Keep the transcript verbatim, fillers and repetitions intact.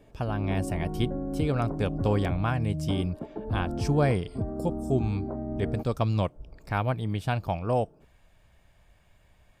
พลังงานแสงอาทิตย์ที่กำลังเติบโตอย่างมากในจีนอาจช่วยควบคุมหรือเป็นตัวกำหนดคาร์บอนอิมิชันของโลก